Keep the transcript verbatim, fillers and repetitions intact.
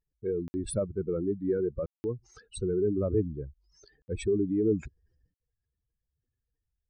el dissabte per la nit, dia de Pasqua, celebrem la vetlla. Això li diem el